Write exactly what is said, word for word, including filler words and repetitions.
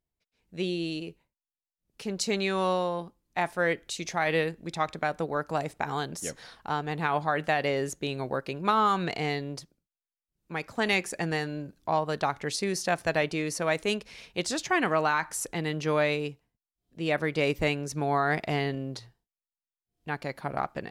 the continual effort to try to, we talked about the work-life balance yep. um, and how hard that is being a working mom and my clinics and then all the Doctor Seuss stuff that I do. So I think it's just trying to relax and enjoy the everyday things more and not get caught up in